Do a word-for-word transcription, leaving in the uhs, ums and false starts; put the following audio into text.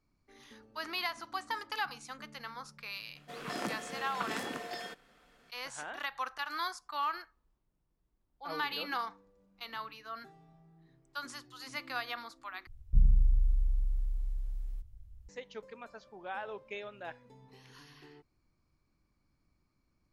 Pues mira, supuestamente la misión que tenemos que, que hacer ahora es Ajá. reportarnos con un ¿Auridón? marino en Auridón. Entonces, pues dice que vayamos por acá. ¿Qué has hecho? ¿Qué más has jugado? ¿Qué onda?